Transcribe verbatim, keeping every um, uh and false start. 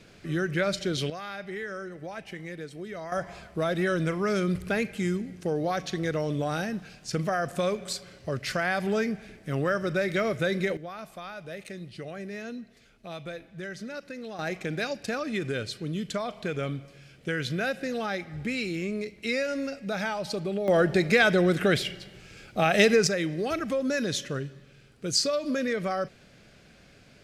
You're just as live here watching it as we are right here in the room. Thank you for watching it online. Some of our folks are traveling, and wherever they go, if they can get Wi-Fi, they can join in. Uh, but there's nothing like, and they'll tell you this when you talk to them, there's nothing like being in the house of the Lord together with Christians. Uh, it is a wonderful ministry, but so many of our